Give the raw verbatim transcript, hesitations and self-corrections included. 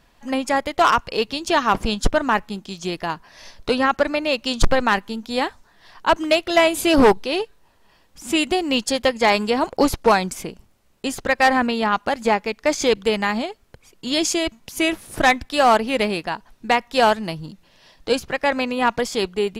नहीं चाहते तो आप एक इंच या हाफ इंच पर मार्किंग कीजिएगा। तो यहाँ पर मैंने एक इंच पर मार्किंग किया। अब नेक लाइन से होके सीधे नीचे तक जाएंगे हम उस पॉइंट से। इस प्रकार हमें यहाँ पर जैकेट का शेप देना है। ये शेप सिर्फ फ्रंट की ओर ही रहेगा, बैक की ओर नहीं। तो इस प्रकार मैंने यहाँ पर शेप दे दी।